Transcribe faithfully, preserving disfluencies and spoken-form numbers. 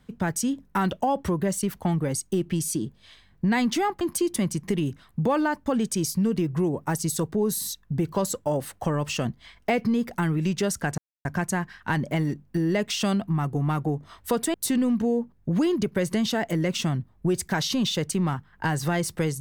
Party and All Progressive Congress A P C. Nigerian twenty twenty-three, Bola politics no dey grow as e suppose because of corruption, ethnic and religious katakata and election mago-mago. For twenty Tinubu win the presidential election with Kashim Shettima as vice president.